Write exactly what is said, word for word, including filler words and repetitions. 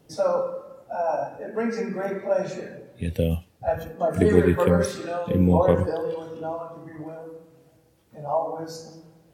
So uh, it brings him great pleasure. Это приводит ему, ему